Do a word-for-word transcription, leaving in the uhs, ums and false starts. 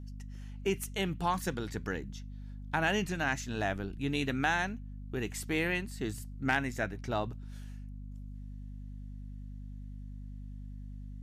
It's impossible to bridge. And at international level, you need a man with experience who's managed at a club